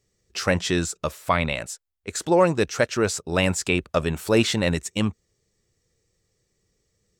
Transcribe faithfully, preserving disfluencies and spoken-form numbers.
Trenches of Finance, exploring the treacherous landscape of inflation and its impact